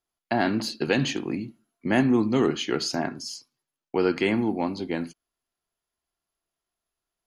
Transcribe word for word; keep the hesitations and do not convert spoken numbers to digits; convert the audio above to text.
And, eventually, men will nourish your sense, where the game will once again